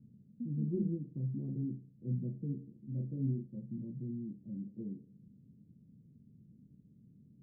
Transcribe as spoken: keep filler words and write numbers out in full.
the good mix of modern and better better mix of modern and old